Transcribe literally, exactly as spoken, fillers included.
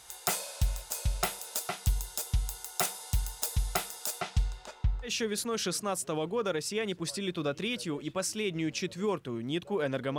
Еще весной две тысячи шестнадцатого года россияне пустили туда третью и последнюю, четвертую нитку энергомонополии.